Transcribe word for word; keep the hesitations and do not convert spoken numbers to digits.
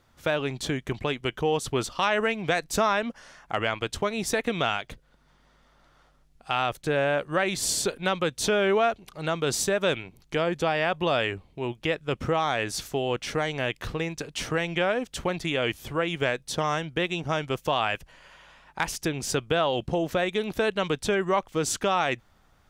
failing to complete the course, was hiring that time around the twenty second mark. After race number two, uh, number seven, Go Diablo will get the prize for trainer Clint Trengo, twenty oh three that time, begging home the five. Aston Sabel, Paul Fagan, third number two, Rock the Sky.